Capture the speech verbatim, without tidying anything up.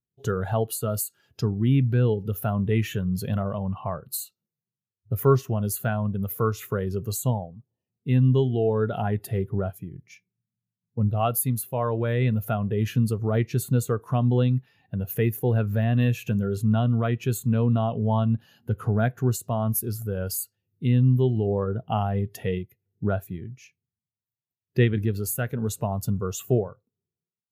helps us to rebuild the foundations in our own hearts. The first one is found in the first phrase of the psalm, "In the Lord I take refuge." When God seems far away and the foundations of righteousness are crumbling and the faithful have vanished and there is none righteous, no, not one, the correct response is this: "In the Lord I take refuge." David gives a second response in verse four.